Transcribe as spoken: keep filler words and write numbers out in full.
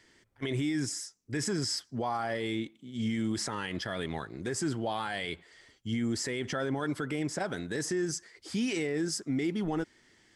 I mean, he's this is why you sign Charlie Morton. This is why you save Charlie Morton for game seven. This is he is maybe one of